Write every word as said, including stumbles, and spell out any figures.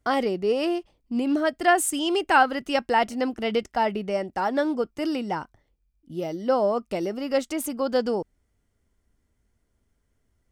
ಅರೆರೇ! ನಿಮ್ಹತ್ರ ಸೀಮಿತ ಆವೃತ್ತಿಯ ಪ್ಲಾಟಿನಂ ಕ್ರೆಡಿಟ್ ಕಾರ್ಡ್ ಇದೆ ಅಂತ ನಂಗ್ ಗೊತ್ತಿರ್ಲಿಲ್ಲ. ಎಲ್ಲೋ ಕೆಲವ್ರಿಗಷ್ಟೇ ಸಿಗೋದದು.